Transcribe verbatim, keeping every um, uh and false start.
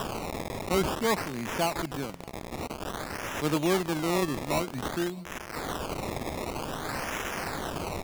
Most skillfully shout for joy. For the word of the Lord is rightly true.